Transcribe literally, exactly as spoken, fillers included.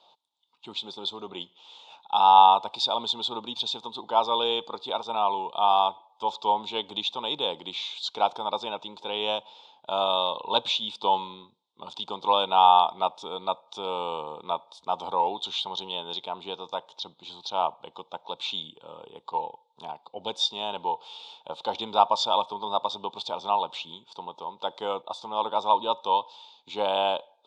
Už si myslím, že jsou dobrý. A taky si ale myslím, že jsou dobrý přesně v tom, co ukázali proti Arsenálu. A to v tom, že když to nejde, když zkrátka narazí na tým, který je uh, lepší v tom, v té kontrole na, nad, nad, nad, nad hrou, což samozřejmě neříkám, že je to tak, třeba, že jsou třeba jako tak lepší jako nějak obecně, nebo v každém zápase, ale v tomto zápase byl prostě Arsenal lepší v tomhletom, tak Aston Villa dokázala udělat to, že